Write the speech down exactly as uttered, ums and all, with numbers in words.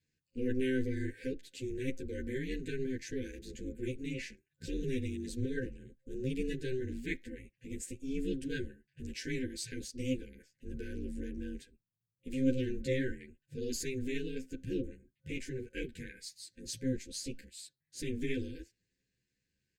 Lord Nerevar helped to unite the barbarian Dunmer tribes into a great nation, culminating in his martyrdom when leading the Dunmer to victory against the evil Dwemer and the traitorous House Dagoth in the Battle of Red Mountain. If you would learn daring, follow Saint Veloth the Pilgrim, patron of outcasts and spiritual seekers. Saint Veloth